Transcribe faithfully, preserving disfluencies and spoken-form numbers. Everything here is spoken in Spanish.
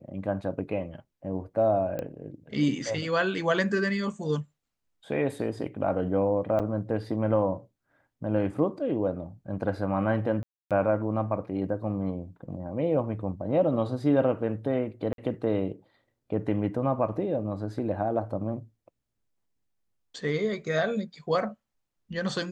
en cancha pequeña. Me gusta el, el- el Y sí, tenis. igual, igual entretenido el fútbol. Sí, sí, sí, claro, yo realmente sí me lo, me lo disfruto y bueno, entre semana intento jugar alguna partidita con, mi, con mis amigos, mis compañeros. No sé si de repente quieres que te, que te invite a una partida, no sé si les jalas también. Sí, hay que darle, hay que jugar. Yo no soy